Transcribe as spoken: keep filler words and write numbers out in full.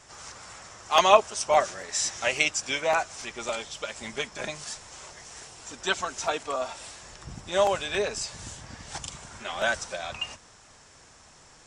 I'm out for Spartan Race. I hate to do that because I'm expecting big things. It's a different type of, you know what it is? No, that's bad.